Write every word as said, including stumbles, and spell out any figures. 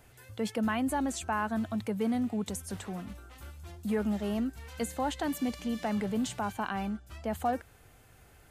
durch gemeinsames Sparen und Gewinnen Gutes zu tun. Jürgen Rehm ist Vorstandsmitglied beim Gewinnsparverein der Volk